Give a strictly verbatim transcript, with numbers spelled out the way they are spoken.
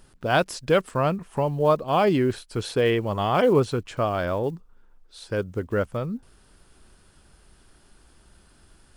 "That's different from what I used to say when I was a child," said the Gryphon.